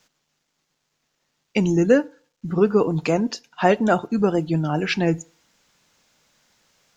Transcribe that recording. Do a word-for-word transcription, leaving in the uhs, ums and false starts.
In Lille, Brügge und Gent halten auch überregionale Schnellzüge.